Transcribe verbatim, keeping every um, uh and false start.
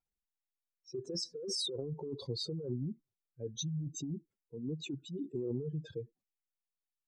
Cette espèce se rencontre en Somalie, à Djibouti, en Éthiopie et en Érythrée.